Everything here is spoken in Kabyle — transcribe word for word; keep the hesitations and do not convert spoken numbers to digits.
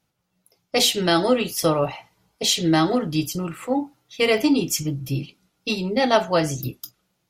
Acemma ur yettruḥ, acemma ur d-yettnulfu, kra din yettbeddil, i yenna Lavoisier.